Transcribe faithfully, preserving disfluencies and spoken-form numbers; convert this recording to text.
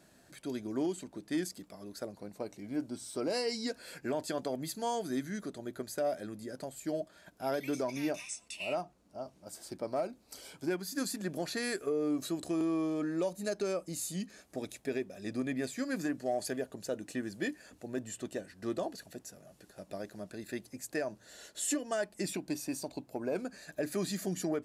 plutôt rigolo sur le côté, ce qui est paradoxal encore une fois avec les lunettes de soleil, l'anti-endormissement, vous avez vu, quand on met comme ça, elle nous dit attention, arrête de dormir, voilà. Ah, ça c'est pas mal. Vous avez possibilité aussi de les brancher euh, sur votre euh, l'ordinateur ici pour récupérer bah, les données bien sûr, mais vous allez pouvoir en servir comme ça de clé U S B pour mettre du stockage dedans parce qu'en fait ça, ça apparaît comme un périphérique externe sur Mac et sur P C sans trop de problème. Elle fait aussi fonction web